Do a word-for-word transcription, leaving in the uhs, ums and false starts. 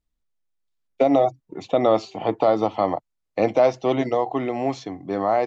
استنى بس استنى بس حتة عايز افهمها. يعني انت عايز تقولي ان هو كل موسم بيبقى معاه